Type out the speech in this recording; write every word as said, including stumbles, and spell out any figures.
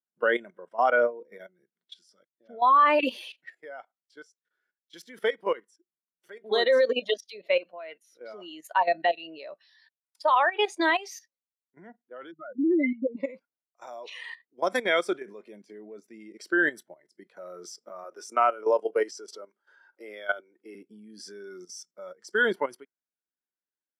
brain and bravado, and it's just like, yeah. Why? Yeah, just just do fate points. Fate Literally points. just do fate points, yeah. please. I am begging you. So art is nice. Mm-hmm. The art is nice. uh, one thing I also did look into was the experience points, because uh, this is not a level-based system, and it uses uh, experience points, but